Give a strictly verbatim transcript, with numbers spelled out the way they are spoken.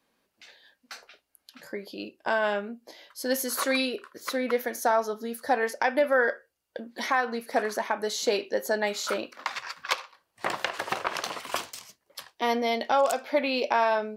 creaky. Um, so this is three three different styles of leaf cutters. I've never had leaf cutters that have this shape. That's a nice shape. And then, oh, a pretty um,